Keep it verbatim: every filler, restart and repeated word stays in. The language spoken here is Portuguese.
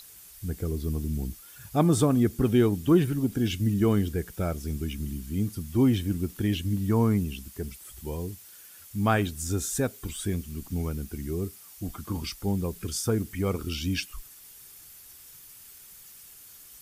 naquela zona do mundo. A Amazónia perdeu dois vírgula três milhões de hectares em dois mil e vinte, dois vírgula três milhões de campos de futebol, mais dezassete por cento do que no ano anterior, o que corresponde ao terceiro pior registro